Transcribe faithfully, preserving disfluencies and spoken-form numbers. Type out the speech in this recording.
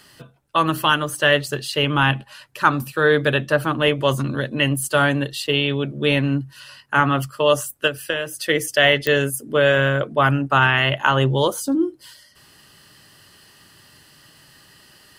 on the final stage that she might come through, but it definitely wasn't written in stone that she would win. Um, of course, the first two stages were won by Ali Wollaston.